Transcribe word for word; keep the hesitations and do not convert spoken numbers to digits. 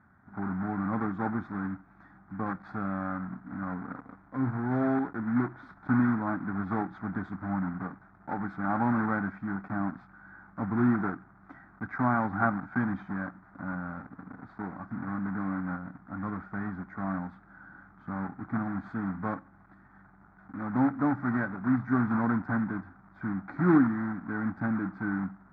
supported more than others, obviously, but um, you know, overall it looks to me like the results were disappointing. But obviously, I've only read a few accounts. I believe that the trials haven't finished yet, uh, so I think they're undergoing a, another phase of trials. So we can only see. But you know, don't don't forget that these drugs are not intended to cure you. They're intended to